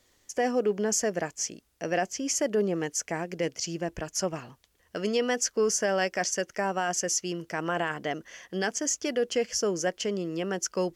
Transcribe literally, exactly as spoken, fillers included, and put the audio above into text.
šestého dubna se vrací. Vrací se do Německa, kde dříve pracoval. V Německu se lékař setkává se svým kamarádem. Na cestě do Čech jsou zatčeni německou